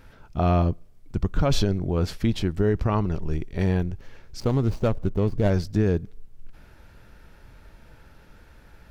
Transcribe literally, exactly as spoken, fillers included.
uh, the percussion was featured very prominently, and some of the stuff that those guys did